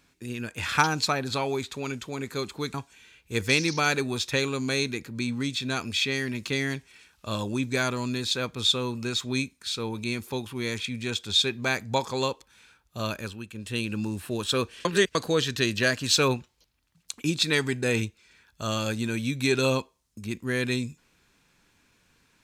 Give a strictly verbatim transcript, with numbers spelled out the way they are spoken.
you know, hindsight is always twenty twenty, Coach Quick. If anybody was tailor-made that could be reaching out and sharing and caring, uh, we've got her on this episode this week. So, again, folks, we ask you just to sit back, buckle up uh, as we continue to move forward. So, I'm taking my question to you, Jackie. So, each and every day, uh, you know, you get up, get ready,